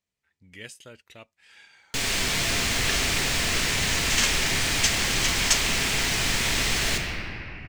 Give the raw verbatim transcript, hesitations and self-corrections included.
Gaslight Club.